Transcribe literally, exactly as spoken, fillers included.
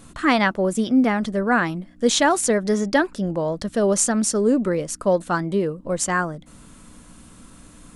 Pineapple was eaten down to the rind. The shell served as a dunking bowl to fill with some salubrious cold fondue or salad.